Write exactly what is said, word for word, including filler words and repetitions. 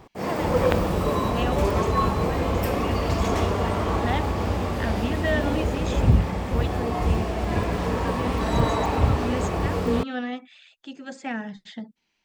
Né? A vida não existe oito ou oitenta. Nesse caminho, né? O que que você acha?